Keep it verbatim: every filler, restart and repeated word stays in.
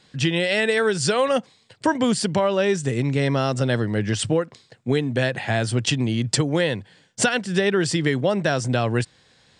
Virginia and Arizona. From boosted parlays to in-game odds on every major sport, WynnBET has what you need to win. Sign up today to receive a one thousand dollars risk.